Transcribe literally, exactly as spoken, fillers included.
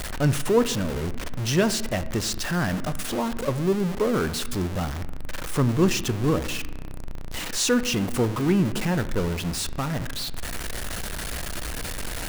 Unfortunately, just at this time, a flock of little birds flew by, from bush to bush, searching for green caterpillars and spiders.